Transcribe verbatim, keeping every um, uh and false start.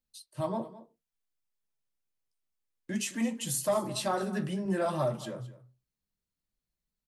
Tamam. üç bin üç yüz, tamam, içeride de bin lira harca.